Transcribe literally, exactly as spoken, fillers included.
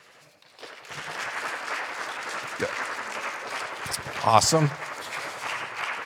Yeah. Awesome.